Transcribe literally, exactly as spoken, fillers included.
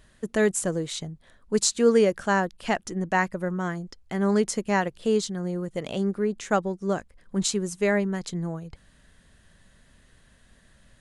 The third solution, which Julia Cloud kept in the back of her mind and only took out occasionally with an angry, troubled look when she was very much annoyed.